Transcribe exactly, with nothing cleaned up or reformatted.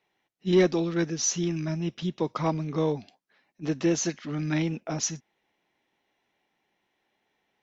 He had already seen many people come and go, and the desert remained as it